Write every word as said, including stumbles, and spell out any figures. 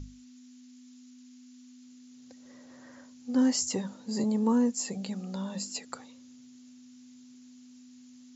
настя занимается гимнастикой